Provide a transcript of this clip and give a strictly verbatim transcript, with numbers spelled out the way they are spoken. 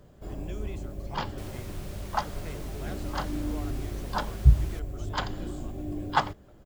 Annuities are complicated. Okay, last time you brought a mutual fund, you get a percentage this month.